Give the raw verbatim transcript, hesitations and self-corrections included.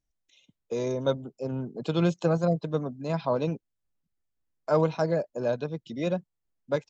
التودو ليست مثلا بتبقى مبنيه حوالين اول حاجه الاهداف الكبيره، بكتب